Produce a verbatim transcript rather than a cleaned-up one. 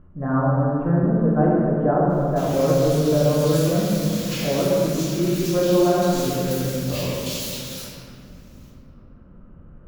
Now in this tournament tonight, you can joust with that horse and do that over again, or you can choose to bring the last two.